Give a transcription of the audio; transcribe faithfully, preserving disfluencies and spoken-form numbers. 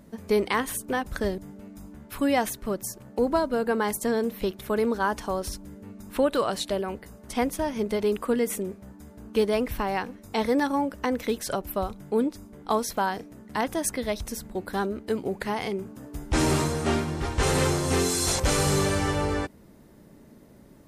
Den ersten April. Frühjahrsputz. Oberbürgermeisterin fegt vor dem Rathaus. Fotoausstellung. Tänzer hinter den Kulissen. Gedenkfeier. Erinnerung an Kriegsopfer. Und Auswahl. Altersgerechtes Programm im O K N.